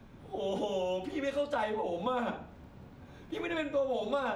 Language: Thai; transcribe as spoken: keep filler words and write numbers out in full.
โอ้โหพี่ไม่เข้าใจผมอ่ะพี่ไม่ได้เป็นตัวผมอ่ะ